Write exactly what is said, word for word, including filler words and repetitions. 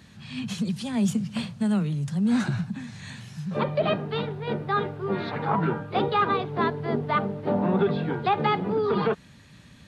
Il est bien. Il... Non, non, mais il est très bien. La fillette dans le cou. Les caresses un peu partout. Nom de Dieu. Les babous.